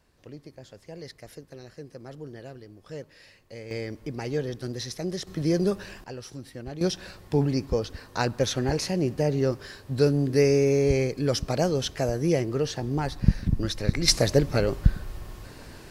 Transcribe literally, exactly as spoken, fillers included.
Políticas sociales que afectan a la gente más vulnerable, mujer eh, y mayores, donde se están despidiendo a los funcionarios públicos, al personal sanitario, donde los parados cada día engrosan más nuestras listas del paro.